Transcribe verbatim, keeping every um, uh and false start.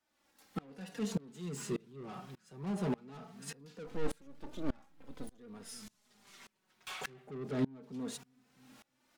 私たちの人生にはさまざまな選択をする時が訪れます。高校大学の